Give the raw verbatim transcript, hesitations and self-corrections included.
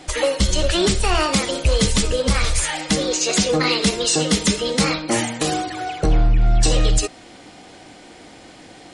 Take it to